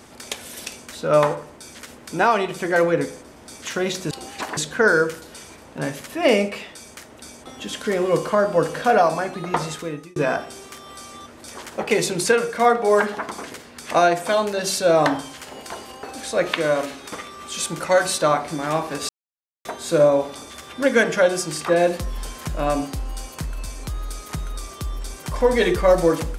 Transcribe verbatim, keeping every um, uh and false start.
So now I need to figure out a way to trace this, this curve, and I think just create a little cardboard cutout might be the easiest way to do that. Okay, so instead of cardboard, I found this, um, looks like uh, it's just some cardstock in my office. So I'm going to go ahead and try this instead. Um, corrugated cardboard is